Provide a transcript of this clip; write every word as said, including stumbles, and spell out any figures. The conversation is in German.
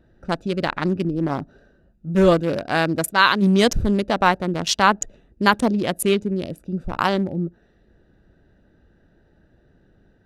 Quartier wieder angenehmer würde. Ähm, das war animiert von Mitarbeitern der Stadt. Nathalie erzählte mir, es ging vor allem um